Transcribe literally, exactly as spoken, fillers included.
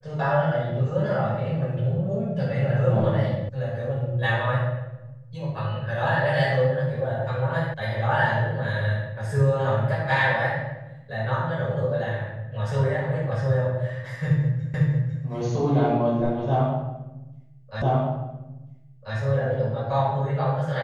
tôi bao nó tại vì tôi hứa nó rồi, cái mình cũng muốn thực hiện lời hứa của mình ấy, nên là kiểu mình làm thôi. Với một phần hồi đó là nó rẻ tôi với nó kiểu là thân lắm ấy, tại hồi đó là lúc mà hồi xưa hồi cấp ba rồi ấy, là nó nó rủ tôi gọi là ngồi xuôi á, không biết ngồi xuôi không? Ngồi xui là ngồi là ngồi sao? Ngồi, sao? ngồi xuôi là ví dụ mà con tôi với con nó sau này